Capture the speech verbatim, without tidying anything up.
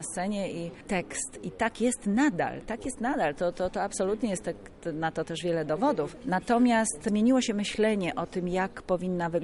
scenie i tekst. I tak jest nadal, tak jest nadal. To, to, to absolutnie jest tak, to, na to też wiele dowodów. Natomiast zmieniło się myślenie o tym, jak powinna wyglądać